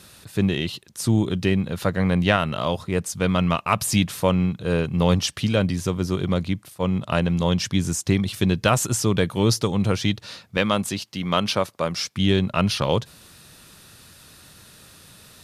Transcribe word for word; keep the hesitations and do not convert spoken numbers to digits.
finde ich, zu den äh, vergangenen Jahren. Auch jetzt, wenn man mal absieht von äh, neuen Spielern, die es sowieso immer gibt, von einem neuen Spielsystem. Ich finde, das ist so der größte Unterschied, wenn man sich die Mannschaft beim Spielen anschaut.